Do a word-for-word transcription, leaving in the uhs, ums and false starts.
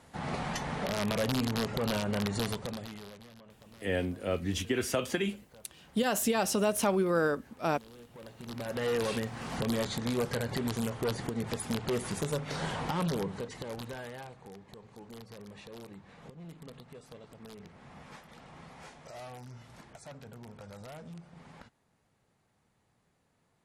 Uh, mara nyingi huwa na, na mizozo kama hiyo wanyama. And uh, did you get a subsidy? Yes, yeah. So that's how we were. Uh, baadaye wame wameachiliwa, taratibu zinakuwa ziko nyepesi nyepesi. Sasa Amo, katika wilaya yako ukiwa mkurugenzi wa halmashauri, kwa nini kunatokea swala kama hili? Um, asante ndugu mtangazaji.